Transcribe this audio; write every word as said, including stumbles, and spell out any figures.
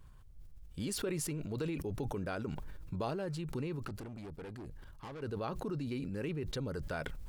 ஈஸ்வரி சிங் முதலில் ஒப்புக்கொண்டாலும், பாலாஜி புனேவுக்கு திரும்பிய பிறகு அவரது வாக்குறுதியை நிறைவேற்ற மறுத்தார்.